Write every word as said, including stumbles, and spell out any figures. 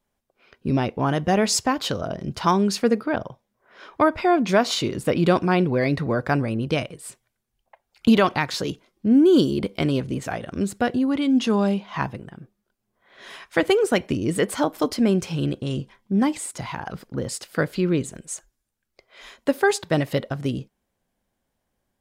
You might want a better spatula and tongs for the grill, or a pair of dress shoes that you don't mind wearing to work on rainy days. You don't actually need any of these items, but you would enjoy having them. For things like these, it's helpful to maintain a nice-to-have list for a few reasons. The first benefit of the